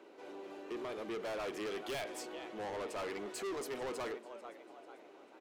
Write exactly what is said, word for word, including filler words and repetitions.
it might not be a bad idea to get more holo-targeting. Two lets me holo-target